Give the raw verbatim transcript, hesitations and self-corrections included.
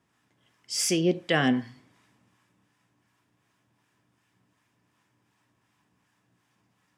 See it done.